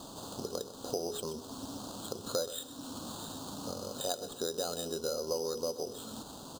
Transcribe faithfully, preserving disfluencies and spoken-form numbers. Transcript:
We'd like to pull some, some fresh uh, atmosphere down into the lower levels.